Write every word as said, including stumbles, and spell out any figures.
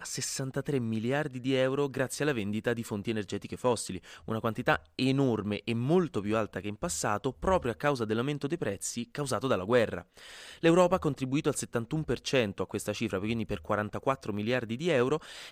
a sessantatré miliardi di euro grazie alla vendita di fonti energetiche fossili, una quantità enorme e molto più alta che in passato proprio a causa dell'aumento dei prezzi causato dalla guerra. L'Europa ha contribuito al settantuno per cento a questa cifra, quindi per quarantaquattro miliardi di euro,